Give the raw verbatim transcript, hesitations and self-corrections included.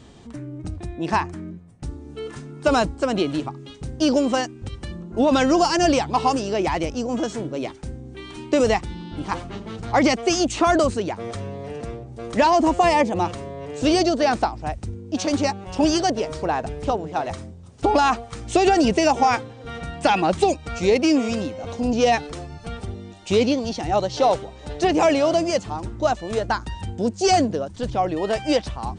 你看，这么这么点地方，一公分，我们如果按照两个毫米一个芽点，一公分是五个芽，对不对？你看，而且这一圈都是芽，然后它发芽什么，直接就这样长出来，一圈圈从一个点出来的，漂不漂亮？懂了？所以说你这个花怎么种，决定于你的空间，决定你想要的效果。枝条留得越长，冠幅越大，不见得枝条留得越长